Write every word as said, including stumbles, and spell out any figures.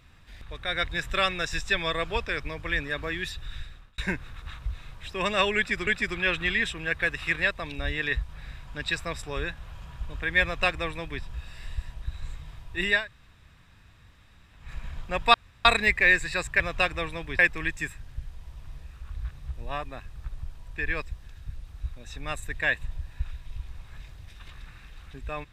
Пока, как ни странно, система работает, но, блин, я боюсь, что она улетит. Улетит, у меня же не лишь, у меня какая-то херня там на еле, на честном слове. Ну, примерно так должно быть. И я... Напарника, если сейчас конечно так должно быть, это улетит. Ладно, вперед. восемнадцатый кайт. И там